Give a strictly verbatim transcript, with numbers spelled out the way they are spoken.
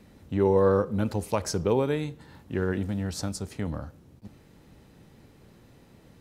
your mental flexibility, your, even your sense of humor.